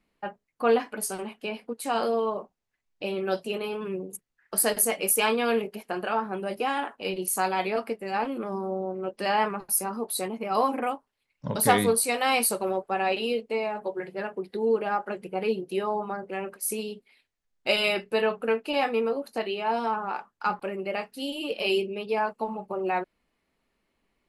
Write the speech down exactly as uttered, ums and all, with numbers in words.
con las personas que he escuchado, eh, no tienen, o sea, ese, ese año en el que están trabajando allá, el salario que te dan no, no te da demasiadas opciones de ahorro. O Ok, sea, funciona eso como para irte, acoplarte a la cultura, practicar el idioma, claro que sí. Eh, pero creo que a mí me gustaría aprender aquí e irme ya como con la